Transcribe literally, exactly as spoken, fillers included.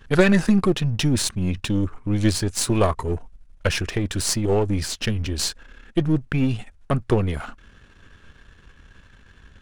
If anything could induce me to revisit Sulaco, I should hate to see all these changes. It would be Antonia.